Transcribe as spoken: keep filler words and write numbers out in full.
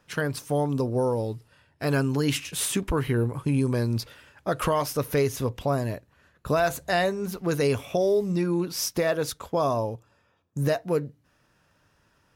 transform the world and unleash superhumans across the face of a planet. Glass ends with a whole new status quo that would